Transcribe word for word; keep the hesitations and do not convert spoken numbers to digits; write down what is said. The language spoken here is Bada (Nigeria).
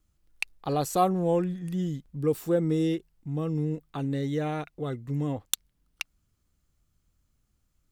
Alasan wali blofueme manu aneya wajumau.